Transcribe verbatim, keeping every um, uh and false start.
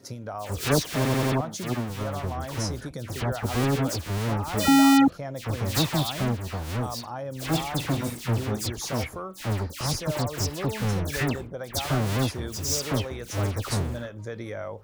fifteen dollars. I want you to get online and see if you can figure out how to do it. Now, I am not mechanically inclined. Um, I am not a do-it-yourselfer, so I was a little intimidated, but I got on YouTube. Literally, it's like a two-minute video.